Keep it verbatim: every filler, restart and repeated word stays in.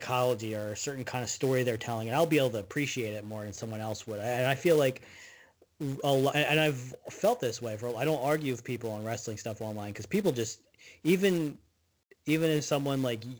psychology or a certain kind of story they're telling, and I'll be able to appreciate it more than someone else would. And I feel like, a lot, and I've felt this way for. I don't argue with people on wrestling stuff online because people just even. Even as someone like